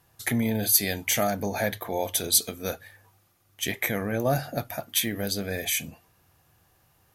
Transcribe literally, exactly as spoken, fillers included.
Community and tribal headquarters of the Jicarilla Apache Reservation.